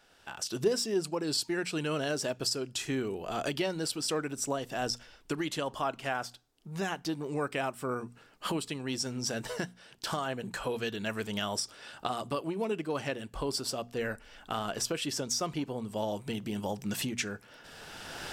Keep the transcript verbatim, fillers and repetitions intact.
This is what is spiritually known as episode two. Uh, again, this was started its life as the retail podcast. That didn't work out for hosting reasons and time and COVID and everything else. Uh, but we wanted to go ahead and post this up there, uh, especially since some people involved may be involved in the future.